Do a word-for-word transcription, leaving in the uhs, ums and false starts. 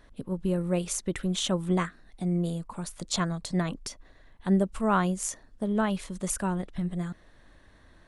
It will be a race between Chauvelin and me across the channel tonight, and the prize, the life of the Scarlet Pimpernel.